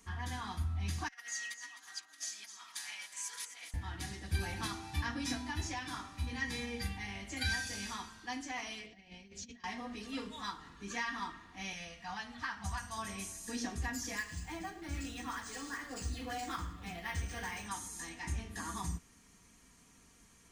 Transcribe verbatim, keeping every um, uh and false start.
啊，咱哦，诶，快乐时间哦，就是吼，诶，出世哦，念的过吼，啊，非常感谢吼，今仔日诶，遮尔啊济吼，咱遮个诶亲爱好朋友吼，而且吼，诶，甲阮拍鼓啊鼓励，非常感谢。诶，咱明年吼，也是拢来一个机会吼，诶，咱会过来吼，来甲演奏吼。